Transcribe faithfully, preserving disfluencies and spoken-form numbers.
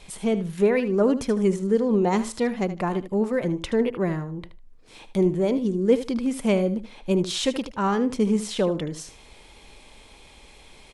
his head very low till his little master had got it over and turned it round. And then he lifted his head and shook it on to his shoulders.